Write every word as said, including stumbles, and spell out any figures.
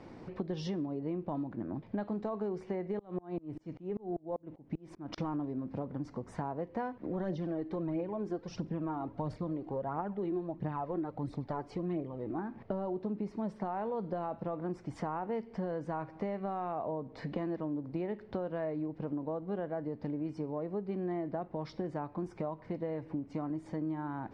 podržimo i da im pomognemo. Nakon toga je usledila moja inicijativa u obliku pisma članovima programskog saveta. Urađeno je to mailom zato što prema poslovniku o radu imamo pravo na konsultaciju mailovima. U tom pismu je stajalo da programski savet zahteva od generalnog direktora i upravnog odbora Radio televizije Vojvodine da poštuje zakonske okvire funkcionisanja